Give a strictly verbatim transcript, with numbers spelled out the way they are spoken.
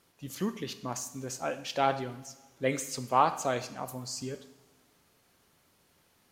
Die Flutlichtmasten des alten Stadions, längst zum Wahrzeichen avanciert